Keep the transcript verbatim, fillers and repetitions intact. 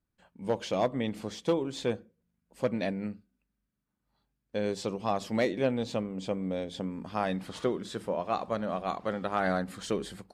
vokser op med en forståelse for den anden. Så du har somalierne, som, som, som har en forståelse for araberne, og araberne, der har en forståelse for